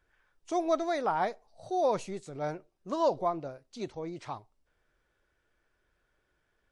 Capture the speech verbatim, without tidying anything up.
中国的未来或许只能乐观地寄托一场